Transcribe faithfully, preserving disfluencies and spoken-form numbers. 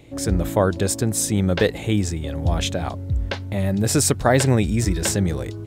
in the far distance seem a bit hazy and washed out, and this is surprisingly easy to simulate.